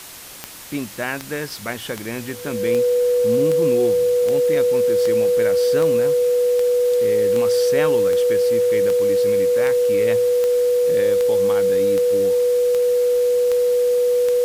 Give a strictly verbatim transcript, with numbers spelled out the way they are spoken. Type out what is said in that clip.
Pintadas, Baixa Grande e também Mundo Novo. Ontem aconteceu uma operação, né, é, de uma célula específica aí da Polícia Militar, que é, é formada aí por